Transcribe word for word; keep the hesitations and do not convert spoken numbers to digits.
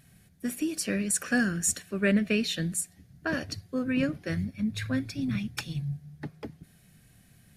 The theatre is closed for renovations but will reopen in twenty nineteen.